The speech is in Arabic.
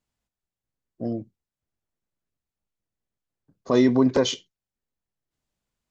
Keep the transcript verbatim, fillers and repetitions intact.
مم. طيب وانت ش...